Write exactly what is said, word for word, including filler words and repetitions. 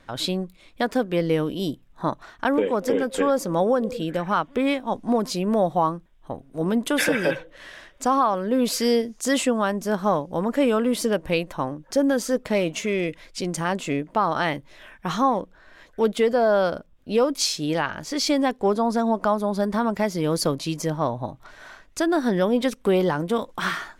小心，要特别留意哈。啊，如果真的出了什么问题的话，别哦莫急莫慌，哦，我们就是找好律师咨询完之后，我们可以由律师的陪同，真的是可以去警察局报案。然后我觉得尤其啦，是现在国中生或高中生他们开始有手机之后，吼，真的很容易就是归狼就啊。